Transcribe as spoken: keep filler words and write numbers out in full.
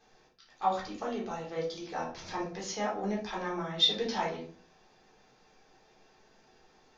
Auch die Volleyball-Weltliga fand bisher ohne panamaische Beteiligung